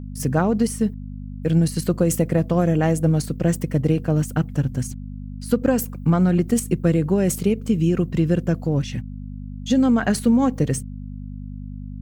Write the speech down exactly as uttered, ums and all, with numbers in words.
Sigaudusi ir nusisuko į sekretorę, leisdama suprasti, kad reikalas aptartas. Suprask, mano lytis įpareigoja srėbti vyrų privirtą košę. Žinoma, esu moteris,